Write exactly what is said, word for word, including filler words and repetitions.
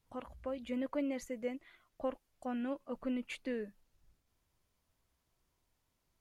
коркпой жөнөкөй нерседен корккону өкүнүчтүү.